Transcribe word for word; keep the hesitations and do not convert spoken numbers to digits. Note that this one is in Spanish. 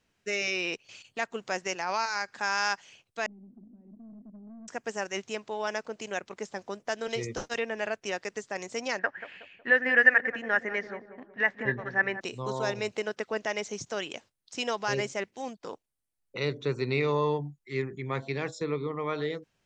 de la culpa es de la vaca, que a pesar del tiempo van a continuar porque están contando una Sí. historia, una narrativa que te están enseñando. Los libros de marketing no hacen eso, lastimosamente. No. Usualmente no te cuentan esa historia, sino van Es, hacia el punto. es entretenido i- imaginarse lo que uno va leyendo.